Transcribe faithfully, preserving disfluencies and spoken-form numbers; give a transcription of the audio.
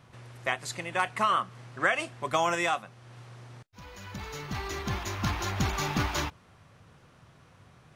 fat to skinny dot com. You ready? We're going to the oven.